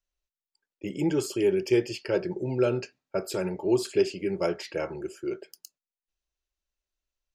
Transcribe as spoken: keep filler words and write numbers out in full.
Die industrielle Tätigkeit im Umland hat zu einem großflächigen Waldsterben geführt.